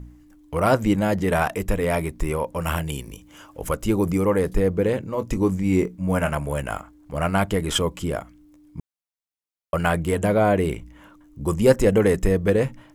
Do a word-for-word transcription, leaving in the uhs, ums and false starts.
Ũrathiĩ na njĩra ĩtarĩ ya gĩtĩo ona hanini. Ũbatiĩ gũthiĩ ũrorete mbere no ti gũthiĩ mwena na mwena. Mwana nake agĩcokia, ona ngĩendaga rĩ, ngũthiĩ atĩa ndorete mbere